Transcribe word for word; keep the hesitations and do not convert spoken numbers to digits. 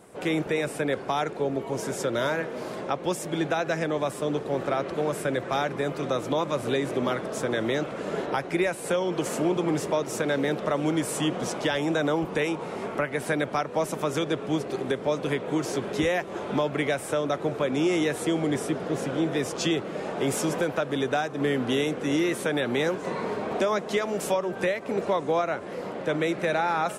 Quem tem a Sanepar como concessionária, a possibilidade da renovação do contrato com a Sanepar dentro das novas leis do marco de saneamento, a criação do Fundo Municipal de Saneamento para municípios que ainda não tem, para que a Sanepar possa fazer o depósito, o depósito do recurso, que é uma obrigação da companhia, e assim o município conseguir investir em sustentabilidade, meio ambiente e saneamento. Então aqui é um fórum técnico, agora também terá